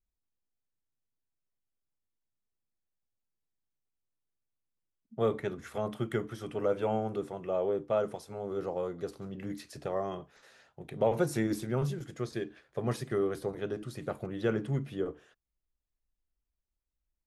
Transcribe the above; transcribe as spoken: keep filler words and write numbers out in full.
Ouais, ok, donc tu feras un truc euh, plus autour de la viande, enfin de la, ouais, pas forcément euh, genre euh, gastronomie de luxe, et cetera. Ok, bah en fait c'est c'est bien aussi parce que tu vois, c'est, enfin moi je sais que restaurant grillé et tout, c'est hyper convivial et tout, et puis euh,